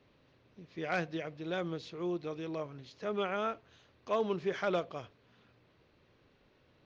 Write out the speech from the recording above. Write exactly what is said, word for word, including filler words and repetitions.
في عهد عبد الله بن مسعود رضي الله عنه اجتمع قوم في حلقة